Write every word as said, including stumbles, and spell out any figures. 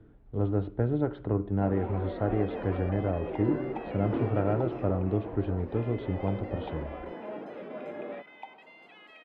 Les despeses extraordinàries necessàries que genera el fill seran sufragades per ambdós progenitors al cinquanta per cent.